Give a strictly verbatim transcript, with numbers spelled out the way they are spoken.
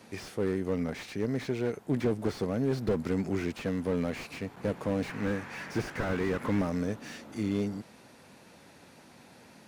i swojej wolności. Ja myślę, że udział w głosowaniu jest dobrym użyciem wolności, jakąś my zyskali, jaką mamy i